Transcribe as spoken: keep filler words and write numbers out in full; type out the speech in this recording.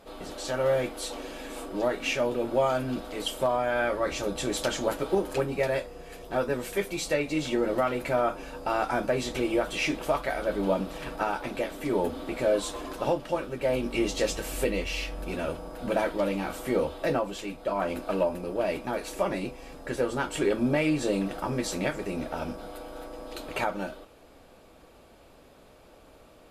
is accelerate. Right shoulder one is fire. Right shoulder two is special weapon. Oh, when you get it. Now there are fifty stages, you're in a rally car, uh, and basically you have to shoot the fuck out of everyone uh, and get fuel, because the whole point of the game is just to finish, you know, without running out of fuel, and obviously dying along the way. Now it's funny, because there was an absolutely amazing, I'm missing everything, um, the cabinet.